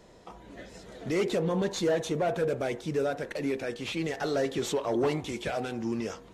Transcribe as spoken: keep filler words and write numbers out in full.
da yake mamaciya ce ba ta da baki da za ta karyata ki, shine Allah yake so a wanke ki a nan duniya.